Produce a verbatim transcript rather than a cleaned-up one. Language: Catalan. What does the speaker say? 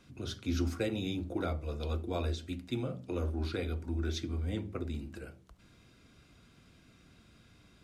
L'esquizofrènia incurable de la qual és víctima l'arrossega progressivament per dintre.